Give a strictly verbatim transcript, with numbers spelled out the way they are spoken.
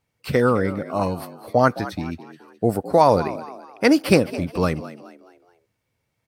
caring of quantity over quality. And he can't be blamed.